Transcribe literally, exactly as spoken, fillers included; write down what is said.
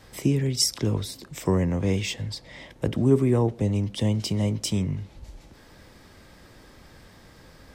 Theatre is closed for renovations, but will reopen in twenty nineteen.